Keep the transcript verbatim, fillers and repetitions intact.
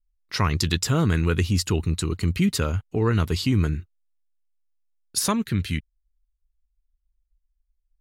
trying to determine whether he's talking to a computer or another human. Some computers